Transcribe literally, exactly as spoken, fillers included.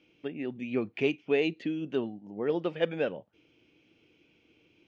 It'll be your gateway to the world of heavy metal.